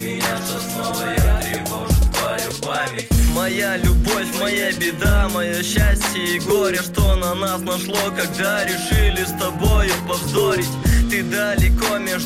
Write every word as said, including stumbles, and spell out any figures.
Меняться снова я тревожу твою память. Моя любовь, моя беда, мое счастье и горе, что на нас нашло, когда решили с тобою повздорить. Ты далеко между